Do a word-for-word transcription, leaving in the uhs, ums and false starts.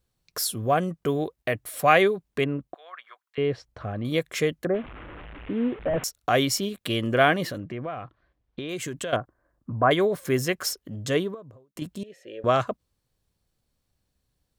six one two at five pin code युक्ते स्थानीयक्षेत्रे ई.एस्.ऐ.सी.केन्द्राणि सन्ति वा येषु च बायोफिसिक्स् जैवभौतिकी सेवाः